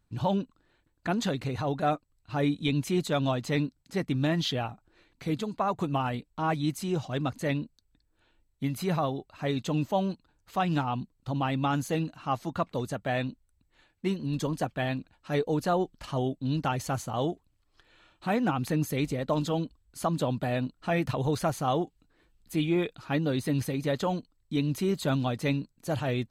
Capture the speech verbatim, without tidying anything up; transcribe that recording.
控，緊隨其後嘅係認知障礙症，即係 dementia， 其中包括埋阿爾茲海默症。然之後係中風、肺癌同埋慢性下呼吸道疾病。呢五種疾病係澳洲頭五大殺手。喺男性死者當中，心臟病係頭號殺手。至於喺女性死者中，認知障礙症則係